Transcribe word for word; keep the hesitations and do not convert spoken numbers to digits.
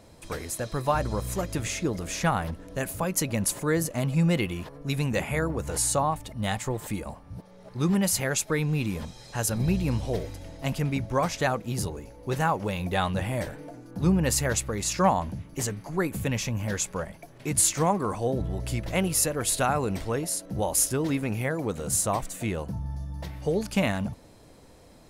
sprays that provide a reflective shield of shine that fights against frizz and humidity, leaving the hair with a soft, natural feel. Luminous Hairspray Medium has a medium hold and can be brushed out easily without weighing down the hair. Luminous Hairspray Strong is a great finishing hairspray. Its stronger hold will keep any set or style in place while still leaving hair with a soft feel. Hold can